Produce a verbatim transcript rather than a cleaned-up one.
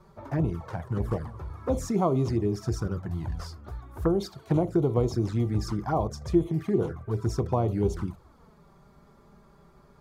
any Techno-friend. Let's see how easy it is to set up and use. First, connect the device's U V C out to your computer with the supplied U S B.